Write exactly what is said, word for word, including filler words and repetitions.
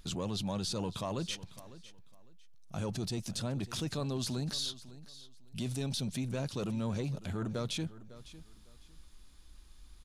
as well as Monticello College. I hope you'll take the time to click on those links, give them some feedback, let them know, hey, I heard about you.